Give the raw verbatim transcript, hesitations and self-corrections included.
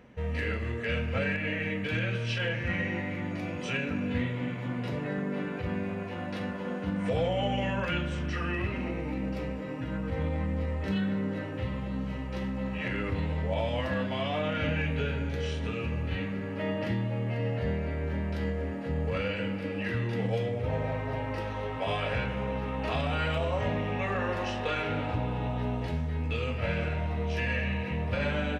You can make this change in me, for it's true. You are my destiny. When you hold my hand, I understand the magic that